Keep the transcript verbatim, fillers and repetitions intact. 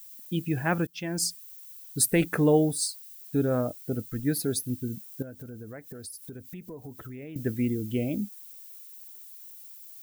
if you have the chance to stay close to the to the producers and to the, to the directors, to the people who create the video game,